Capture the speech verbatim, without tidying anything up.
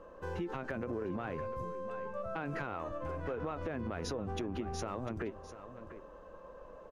ที่พากันระบุหรือไม่อ่านข่าวเปิดว่าแฟนใหม่ส่งจูงกินสาวอังกฤษ